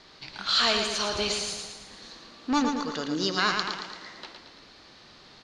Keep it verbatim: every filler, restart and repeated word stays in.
はい、そうです。モンゴルには